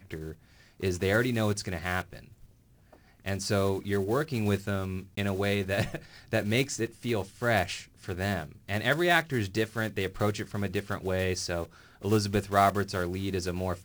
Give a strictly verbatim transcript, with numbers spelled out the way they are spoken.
is they already know it's going to happen. And so you're working with them in a way that that makes it feel fresh for them. And every actor is different. They approach it from a different way. So Elizabeth Roberts, our lead, is a more